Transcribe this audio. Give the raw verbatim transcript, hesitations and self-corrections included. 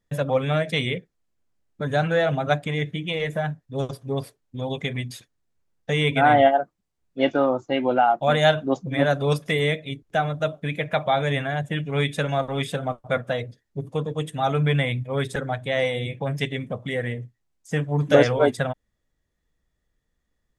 ऐसा बोलना नहीं चाहिए। पर जान दो यार, मजाक के लिए ठीक है ऐसा, दोस्त दोस्त लोगों के बीच। सही है कि हाँ नहीं? यार, ये तो सही बोला आपने। और यार, दोस्तों में। मेरा दोस्त है एक इतना, मतलब क्रिकेट का पागल है ना, सिर्फ रोहित शर्मा रोहित शर्मा करता है। उसको तो कुछ मालूम भी नहीं रोहित शर्मा क्या है, कौन सी टीम का प्लेयर है। सिर्फ उड़ता है बस भाई, रोहित शर्मा।